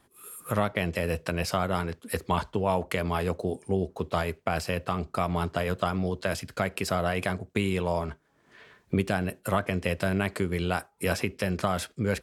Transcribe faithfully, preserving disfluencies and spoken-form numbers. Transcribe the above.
rakenteet, että ne saadaan, että, että mahtuu aukeamaan joku luukku tai pääsee tankkaamaan tai jotain muuta ja sitten kaikki saadaan ikään kuin piiloon, mitään rakenteita on näkyvillä ja sitten taas myös